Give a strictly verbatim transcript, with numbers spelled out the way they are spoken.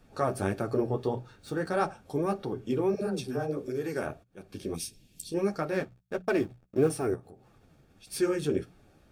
か在宅のこと、それからこの後いろんな時代のうねりがやってきます。その中でやっぱり皆さんがこう必要以上に